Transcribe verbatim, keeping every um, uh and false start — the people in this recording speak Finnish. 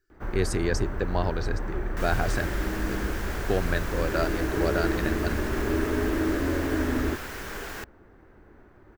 esiin ja sitten mahdollisesti vähäsen kommentoidaan ja tuodaan enemmän